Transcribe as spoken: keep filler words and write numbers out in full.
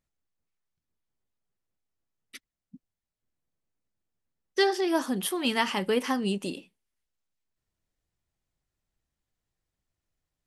这个是一个很出名的海龟汤谜底。